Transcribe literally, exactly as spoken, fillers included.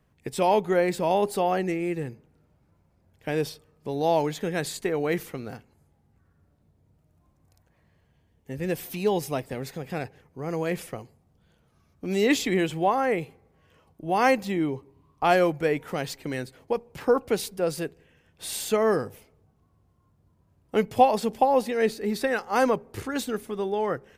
It's all grace, all it's all I need, and kind of this, the law, we're just going to kind of stay away from that. Anything that feels like that, we're just going to kind of run away from. And the issue here is why, why do I obey Christ's commands? What purpose does it serve? I mean, Paul. So Paul's getting ready, he's saying, I'm a prisoner for the Lord.